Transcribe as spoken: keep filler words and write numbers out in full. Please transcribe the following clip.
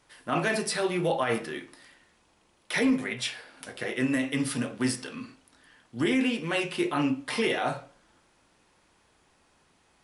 Now I'm going to tell you what I do. Cambridge, okay, in their infinite wisdom, really make it unclear